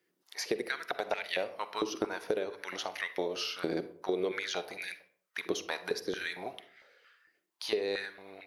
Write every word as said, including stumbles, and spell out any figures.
Σχετικά με τα πεντάρια, όπως ανέφερε, έχω πολλούς ανθρώπους που νομίζω ότι είναι τύπος πέντε στη ζωή μου και